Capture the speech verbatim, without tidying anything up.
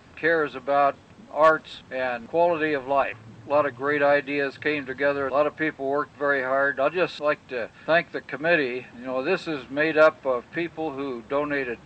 cares about arts and quality of life. A lot of great ideas came together. A lot of people worked very hard. I'd just like to thank the committee. You know, this is made up of people who donated